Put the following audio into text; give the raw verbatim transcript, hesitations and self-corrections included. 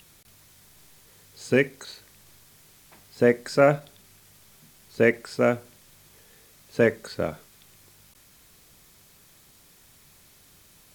sex, sexa, sexa, sexa.